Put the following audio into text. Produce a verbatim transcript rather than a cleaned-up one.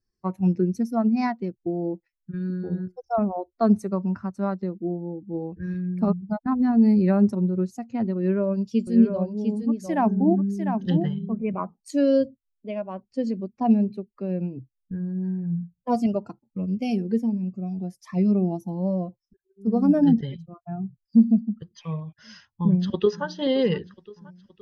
어 정도는 최소한 해야 되고 뭐 음. 소설 어떤 직업은 가져야 되고 뭐 음. 결혼을 하면은 이런 정도로 시작해야 되고 요런 뭐 기준이 요런 너무 기준이 확실하고 너무 네네. 거기에 맞추 내가 맞추지 못하면 쪼끔 음. 떨어진 것 같고 그런데 여기서는 그런 거에서 자유로워서 그거 음 하나는 되게 네네. 좋아요. 그쵸. 어 네. 저도 사실